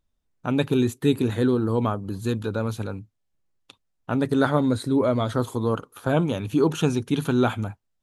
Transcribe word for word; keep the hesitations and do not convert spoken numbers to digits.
عندك الستيك الحلو اللي هو مع بالزبده ده مثلا. عندك اللحمه المسلوقه مع شويه خضار، فاهم؟ يعني في اوبشنز كتير في اللحمه.